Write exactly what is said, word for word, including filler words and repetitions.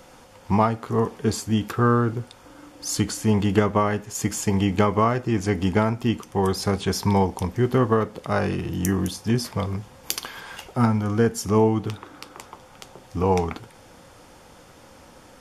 Micro S D card, sixteen gigabyte. sixteen gigabyte is a gigantic for such a small computer, but I use this one. And let's load. Load.